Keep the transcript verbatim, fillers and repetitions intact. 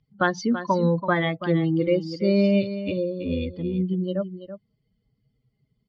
espacio como para que me ingrese eh, también dinero